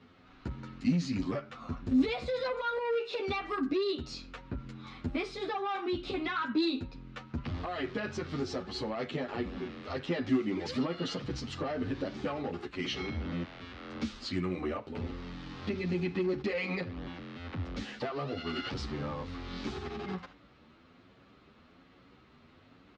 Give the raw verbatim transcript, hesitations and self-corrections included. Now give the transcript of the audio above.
Easy. Let. This is the one where we can never beat. This is the one we cannot beat. All right, that's it for this episode. I can't, I, I can't do it anymore. If you like our stuff, hit subscribe and hit that bell notification so you know when we upload. Ding a ding a ding a ding. That level really pissed me off.